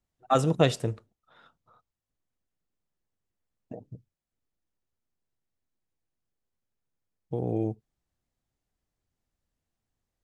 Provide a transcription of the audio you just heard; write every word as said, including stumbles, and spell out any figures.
Az mı kaçtın? Oo.